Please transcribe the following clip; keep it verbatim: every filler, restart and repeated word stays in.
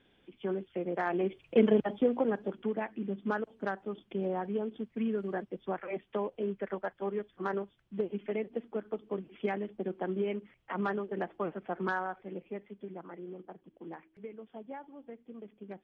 decisiones federales en relación con la tortura y los malos tratos que habían sufrido durante su arresto e interrogatorios a manos de diferentes cuerpos policiales, pero también a manos de las Fuerzas Armadas, el Ejército y la Marina en particular. De los hallazgos de esta investigación